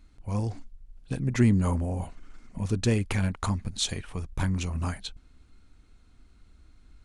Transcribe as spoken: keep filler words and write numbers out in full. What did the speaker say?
Well, let me dream no more, or the day cannot compensate for the pangs of night.